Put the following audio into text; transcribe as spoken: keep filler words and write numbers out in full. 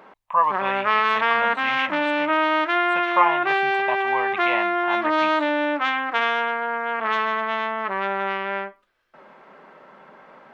Probably it's a pronunciation mistake. So try and listen to that word again and repeat.